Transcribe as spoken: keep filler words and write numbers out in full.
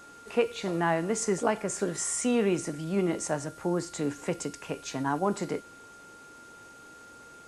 Kitchen now, and this is like a sort of series of units as opposed to fitted kitchen. I wanted it